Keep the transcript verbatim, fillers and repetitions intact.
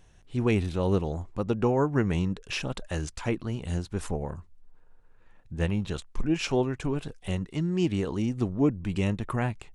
He waited a little, but the door remained shut as tightly as before. Then he just put his shoulder to it, and immediately the wood began to crack.